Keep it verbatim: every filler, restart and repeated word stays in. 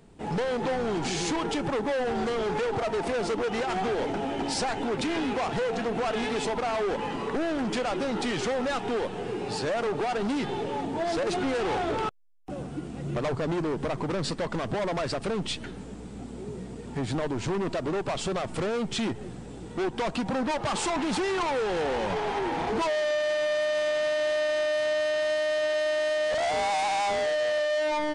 Mandou um chute pro gol, não deu para a defesa do Eliardo. Sacudindo a rede do Guarani de Sobral. Um Tiradentes, João Neto. Zero Guarani. Sérgio Pinheiro. Vai dar o caminho para a cobrança, toca na bola mais à frente. Reginaldo Júnior tabelou, passou na frente. O toque para o gol, passou o desvio. Gol